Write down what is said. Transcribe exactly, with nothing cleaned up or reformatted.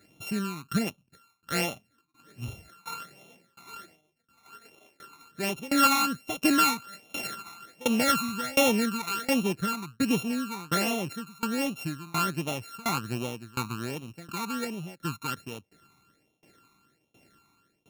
Like any long fucking mouth. The Murphy's Own and the Irons will crown the biggest loser of all and since it's a world season, might as well starve the well-deserved award and thank everyone who helped us get here.